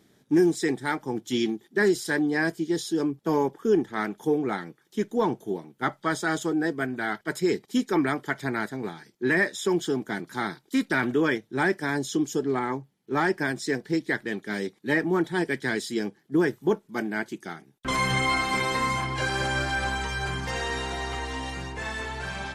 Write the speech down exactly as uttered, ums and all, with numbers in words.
หนึ่งเส้นทางของจีนได้สัญญาที่จะเสื่อมต่อพื้นฐานโครงหลังที่กว้างขวางกับประชาชนในบรรดาประเทศที่กำลังพัฒนาทั้งหลายและส่งเสริมการค้าที่ตามด้วยรายการชุมชนลาวรายการเสียงเพลงจากแดนไกลและม่วนท้ายกระจายเสียงด้วยบทบรรณาธิการ